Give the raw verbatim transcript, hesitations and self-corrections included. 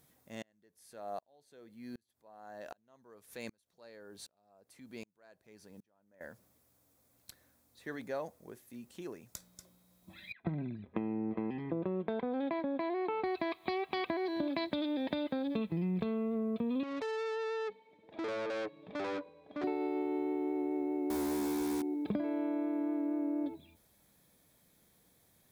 and it's uh, also used by a number of famous players, uh, two being Brad Paisley and John Mayer. So here we go with the Keeley.